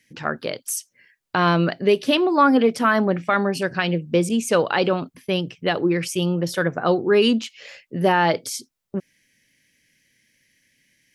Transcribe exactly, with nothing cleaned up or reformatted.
targets. Um, they came along at a time when farmers are kind of busy. So I don't think that we are seeing the sort of outrage that